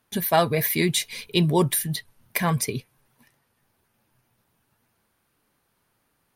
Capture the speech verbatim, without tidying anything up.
waterfowl refuge in Woodford County.